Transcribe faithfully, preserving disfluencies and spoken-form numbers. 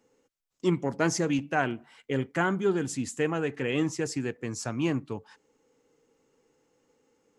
importancia vital el cambio del sistema de creencias y de pensamiento